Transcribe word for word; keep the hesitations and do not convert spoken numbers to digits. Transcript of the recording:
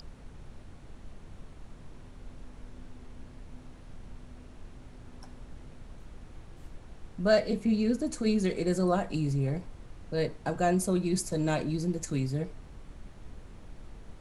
But if you use the tweezer, it is a lot easier. But I've gotten so used to not using the tweezer.